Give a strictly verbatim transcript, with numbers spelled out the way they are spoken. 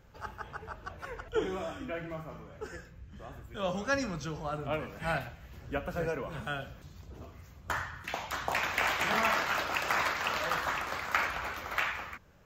これはいただきます後で。他にも情報あるんで。はい。やった甲斐があるわ。はい。